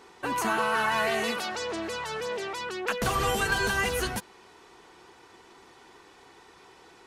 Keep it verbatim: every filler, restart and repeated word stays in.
I don't know where the lights are.